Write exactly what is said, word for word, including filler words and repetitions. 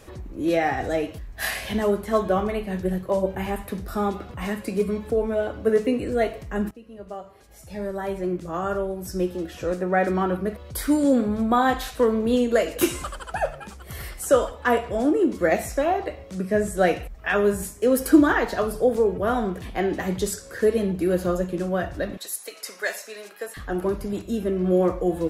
yeah, like, and I would tell Dominic, I'd be like, oh, I have to pump, I have to give him formula. But the thing is, like, I'm thinking about sterilizing bottles, making sure the right amount of milk. Too much for me, like. So I only breastfed because, like, I was, it was too much. I was overwhelmed and I just couldn't do it. So I was like, you know what? Let me just stick to breastfeeding because I'm going to be even more overwhelmed.